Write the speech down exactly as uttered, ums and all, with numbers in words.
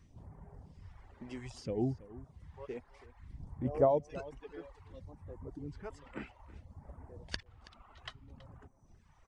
Wieso? Okay. Ich glaube, warte ganz kurz.